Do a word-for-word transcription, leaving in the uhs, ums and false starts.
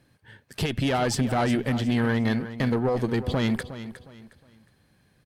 K P Is and value engineering and, and the role that they play in